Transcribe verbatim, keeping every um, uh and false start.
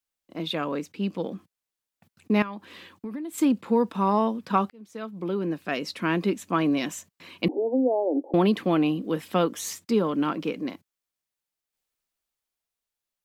as Yahweh's people. Now, we're going to see poor Paul talk himself blue in the face trying to explain this. And here we are in twenty twenty with folks still not getting it.